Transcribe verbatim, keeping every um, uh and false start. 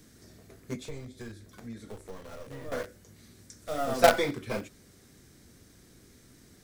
He changed his musical format a little bit. Right. Um, Stop being pretentious.